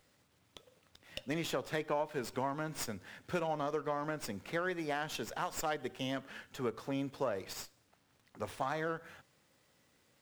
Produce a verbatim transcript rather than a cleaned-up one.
Then he shall take off his garments and put on other garments and carry the ashes outside the camp to a clean place. The fire